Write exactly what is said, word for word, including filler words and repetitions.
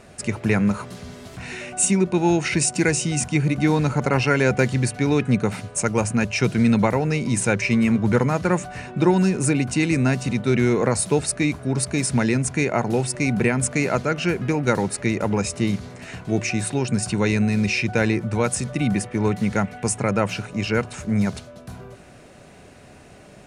пленных. Силы ПВО в шести российских регионах отражали атаки беспилотников. Согласно отчету Минобороны и сообщениям губернаторов, дроны залетели на территорию Ростовской, Курской, Смоленской, Орловской, Брянской, а также Белгородской областей. В общей сложности военные насчитали двадцать три беспилотника. Пострадавших и жертв нет.